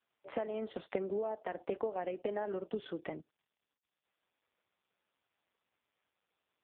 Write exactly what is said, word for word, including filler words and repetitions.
Abertzaleen sostengua tarteko garaipena lortu zuten.